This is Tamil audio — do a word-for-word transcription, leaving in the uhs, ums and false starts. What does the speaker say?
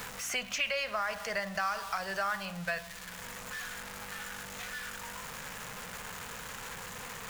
சிற்றிடை வாய் திறந்தால் அதுதான் என்பர்.